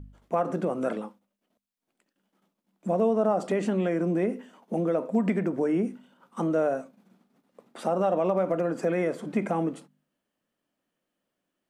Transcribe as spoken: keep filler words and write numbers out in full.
பார்த்துட்டு வந்துடலாம். வதோதரா ஸ்டேஷனில் இருந்து உங்களை கூட்டிக்கிட்டு போய் அந்த சர்தார் வல்லபாய் பட்டேல் சிலையை சுற்றி காமிச்சு